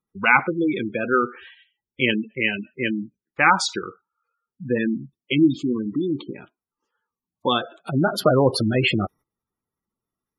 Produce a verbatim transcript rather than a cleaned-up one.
rapidly and better and and and faster than any human being can. But and that's where automation